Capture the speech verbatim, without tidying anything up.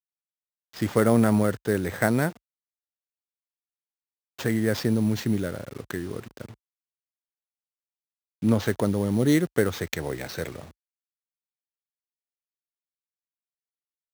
si fuera una muerte lejana, seguiría siendo muy similar a lo que vivo ahorita. No sé cuándo voy a morir, pero sé que voy a hacerlo.